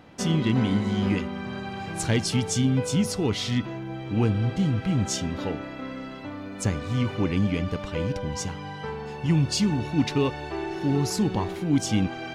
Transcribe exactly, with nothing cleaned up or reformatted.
新人民医院采取紧急措施，稳定病情后，在医护人员的陪同下，用救护车火速把父亲